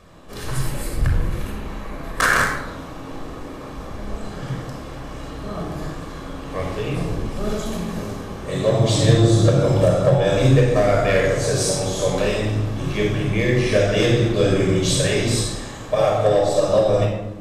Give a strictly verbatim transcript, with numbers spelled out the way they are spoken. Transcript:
Em nome de Deus, a comunidade Palmeiras declara aberta a sessão solene do dia primeiro de janeiro de dois mil e vinte e três para a posse da nova